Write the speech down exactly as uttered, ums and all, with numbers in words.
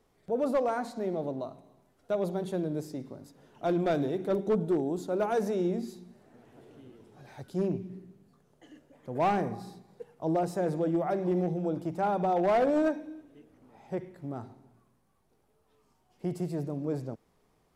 What was the last name of Allah that was mentioned in this sequence? Al-Malik, Al-Quddus, Al-Aziz, Al-Hakim, the wise. Allah says, وَيُعَلِّمُهُمُ الْكِتَابَ وَالْحِكْمَةِ. He teaches them wisdom.